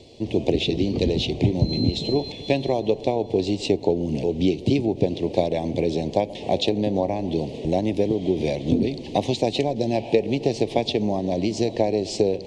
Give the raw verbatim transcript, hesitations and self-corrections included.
președintele și primul ministru pentru a adopta o poziție comună. Obiectivul pentru care am prezentat acel memorandum la nivelul guvernului a fost acela de a ne permite să facem o analiză care să